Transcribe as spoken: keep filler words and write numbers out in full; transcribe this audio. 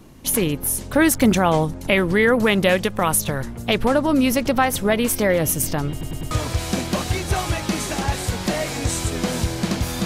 seats, cruise control, a rear window defroster, a portable music device ready stereo system,